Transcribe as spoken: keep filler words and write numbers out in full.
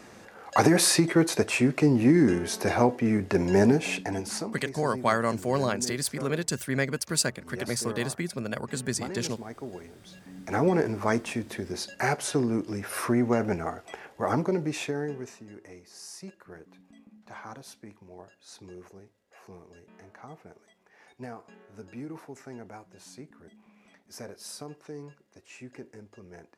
Are there secrets that you can use to help you diminish and in some Cricket Core acquired on four lines. Data speed limited to three megabits per second. Cricket yes, may slow data are. speeds when the network is busy. My Additional name is Michael Williams, and I want to invite you to this absolutely free webinar where I'm going to be sharing with you a secret to how to speak more smoothly, fluently, and confidently. Now, the beautiful thing about this secret is that it's something that you can implement